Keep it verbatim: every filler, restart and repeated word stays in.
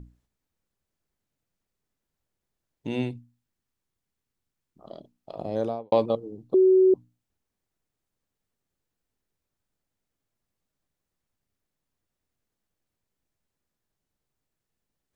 امم هيلعب اه دوري.